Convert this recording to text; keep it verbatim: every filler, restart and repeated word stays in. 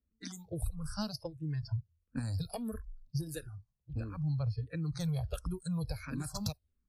اللي من خارج تنظيماتهم. الامر زلزلهم وتعبهم برشا، لانهم كانوا يعتقدوا انه تحالفهم